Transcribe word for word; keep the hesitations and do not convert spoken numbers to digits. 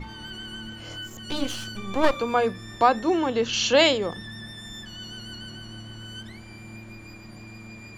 Спишь, боту мою подумали шею.